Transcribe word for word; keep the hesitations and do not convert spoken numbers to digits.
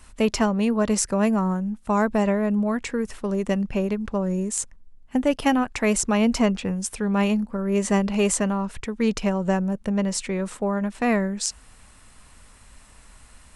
They tell me what is going on far better and more truthfully than paid employees, and they cannot trace my intentions through my inquiries and hasten off to retail them at the Ministry of Foreign Affairs.